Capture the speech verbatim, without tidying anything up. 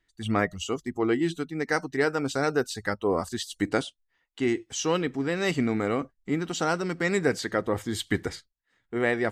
της Microsoft υπολογίζεται ότι είναι κάπου τριάντα με σαράντα τοις εκατό αυτής της πίτας και Sony που δεν έχει νούμερο είναι το σαράντα με πενήντα τοις εκατό αυτής της πίτας. Βέβαια η